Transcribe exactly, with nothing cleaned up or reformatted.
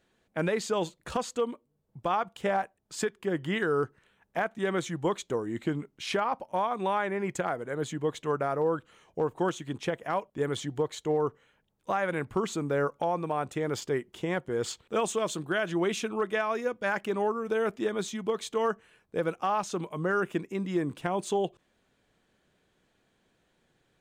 and they sell custom Bobcat Sitka gear at the M S U Bookstore. You can shop online anytime at M S U bookstore dot org, or of course you can check out the M S U Bookstore live and in person there on the Montana State campus. They also have some graduation regalia back in order there at the M S U Bookstore. They have an awesome American Indian Council